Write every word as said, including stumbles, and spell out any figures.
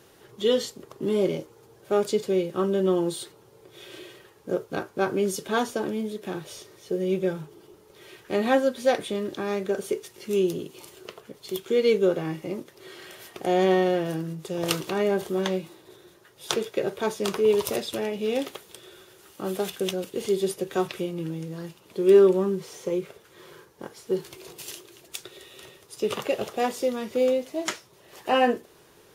Just made it. forty-three on the nose. That, that means to pass, that means to pass. So there you go. And hazard perception, I got sixty-three, which is pretty good, I think. And um, I have my certificate of passing theory test right here. On back of the, this is just a copy anyway. Like, the real one is safe. That's the certificate of passing my theory test. And